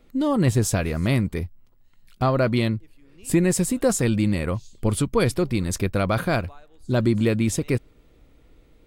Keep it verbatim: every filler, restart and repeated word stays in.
No necesariamente. Ahora bien, si necesitas el dinero, por supuesto tienes que trabajar. La Biblia dice que